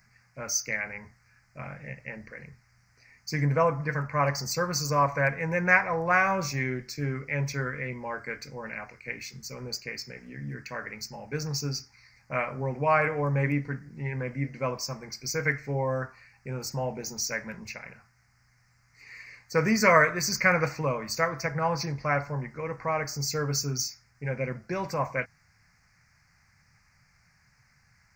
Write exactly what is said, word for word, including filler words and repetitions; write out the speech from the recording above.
uh, scanning, uh, and, and printing. So you can develop different products and services off that, and then that allows you to enter a market or an application. So in this case, maybe you're, you're targeting small businesses uh, worldwide, or maybe you know, maybe you've developed something specific for you know the small business segment in China. So these are this is kind of the flow. You start with technology and platform. You go to products and services you know that are built off that.